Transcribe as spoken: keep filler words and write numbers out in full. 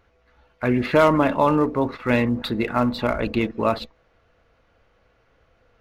I refer my honourable friend to the answer I gave last